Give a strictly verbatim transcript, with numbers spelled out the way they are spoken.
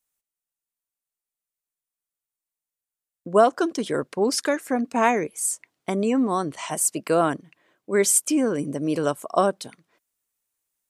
Welcome to your postcard from Paris. A new month has begun. We're still in the middle of autumn.